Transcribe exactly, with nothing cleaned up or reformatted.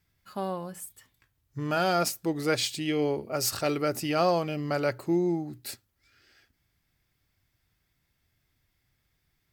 خواست. مست بگذشتی و از خلوتیان ملکوت،